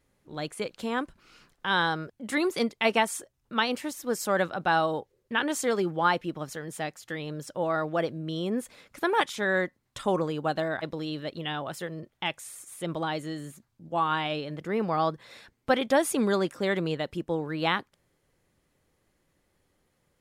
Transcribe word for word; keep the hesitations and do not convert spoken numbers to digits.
likes it camp. Um, dreams, in, I guess my interest was sort of about not necessarily why people have certain sex dreams or what it means, because I'm not sure totally whether I believe that, you know, a certain X symbolizes Y in the dream world. But it does seem really clear to me that people react